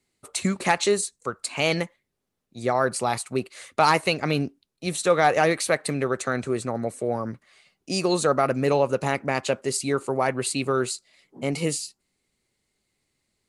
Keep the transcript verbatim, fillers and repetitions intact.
two catches for ten yards last week. But I think, I mean, you've still got, I expect him to return to his normal form. Eagles are about a middle of the pack matchup this year for wide receivers, and his